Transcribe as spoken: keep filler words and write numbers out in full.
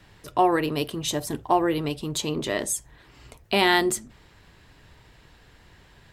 already making shifts and already making changes. And